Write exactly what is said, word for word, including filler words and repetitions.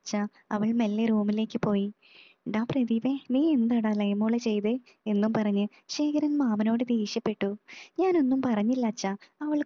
വെച്ച അവൾ മെല്ലെ റൂമിലേക്ക് പോയി. ഡാ പ്രദീപേ, നീ എന്താടാ ലൈമോളെ ചെയ്തേ എന്നും പറഞ്ഞ് ശേഖരൻ മാമനോട് ദേഷ്യപ്പെട്ടു. ഞാനൊന്നും പറഞ്ഞില്ല അച്ഛാ, അവൾ